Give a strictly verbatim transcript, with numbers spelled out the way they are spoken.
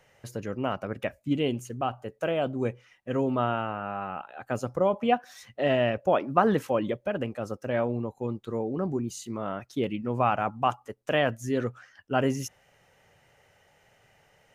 questa giornata, perché Firenze batte tre a due Roma a casa propria, eh, poi Valle Foglia perde in casa tre a uno contro una buonissima Chieri, Novara batte tre a zero la Resistenza